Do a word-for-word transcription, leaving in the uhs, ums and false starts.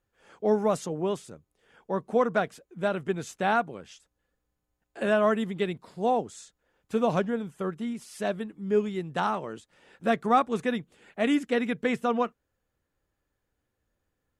or Russell Wilson, or quarterbacks that have been established and that aren't even getting close to the one hundred thirty-seven million dollars that Garoppolo's getting. And he's getting it based on what?